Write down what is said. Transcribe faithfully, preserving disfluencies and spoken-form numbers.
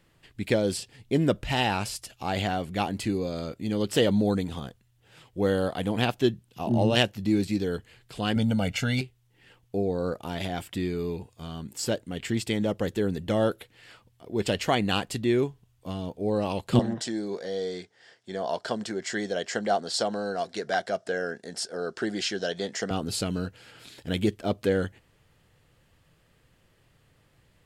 Because in the past, I have gotten to a, you know, let's say a morning hunt where I don't have to, mm-hmm. all I have to do is either climb into my tree or I have to um, set my tree stand up right there in the dark, which I try not to do. Uh, or I'll come mm-hmm. to a, you know, I'll come to a tree that I trimmed out in the summer and I'll get back up there, and, or a previous year that I didn't trim out in the summer, and I get up there